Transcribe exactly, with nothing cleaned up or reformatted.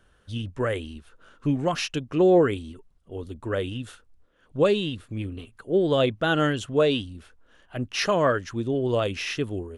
ye brave, who rush to glory or the grave. Wave, Munich, all thy banners wave, and charge with all thy chivalry.